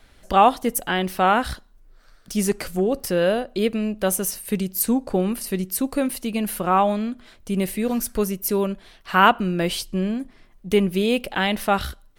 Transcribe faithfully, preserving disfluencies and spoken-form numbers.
Braucht jetzt einfach diese Quote, eben, dass es für die Zukunft, für die zukünftigen Frauen, die eine Führungsposition haben möchten, den Weg einfach